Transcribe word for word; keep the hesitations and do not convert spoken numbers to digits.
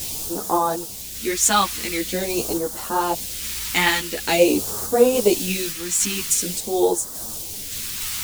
on yourself and your journey and your path. And I pray that you've received some tools